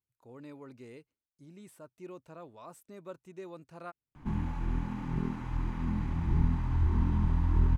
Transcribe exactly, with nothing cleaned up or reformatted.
ಕೋಣೆ ಒಳ್ಗೆ ಇಲಿ ಸತ್ತಿರೋ ಥರ ವಾಸ್ನೆ ಬರ್ತಿದೆ ಒಂಥರ.